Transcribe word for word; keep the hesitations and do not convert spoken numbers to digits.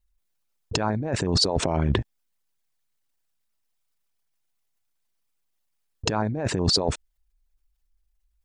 Dimethyl sulfide. Dimethyl sulfide.